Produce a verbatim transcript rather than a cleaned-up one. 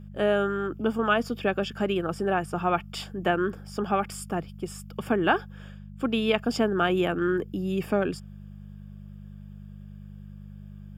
Um, men for meg så tror jeg kanskje Karina sin reise har vært den som har vært sterkest å følge, fordi jeg kan kjenne meg igjen i følelsen